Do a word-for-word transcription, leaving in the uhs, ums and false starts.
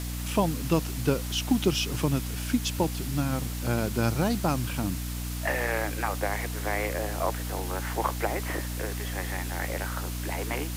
van dat de scooters van het fietspad naar uh, de rijbaan gaan? Uh, nou, daar hebben wij uh, altijd al uh, voor gepleit. Uh, dus wij zijn daar erg uh, blij mee.